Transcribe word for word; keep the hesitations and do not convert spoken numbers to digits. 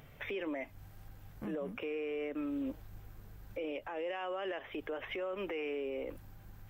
firme, uh-huh. lo que eh, agrava la situación de,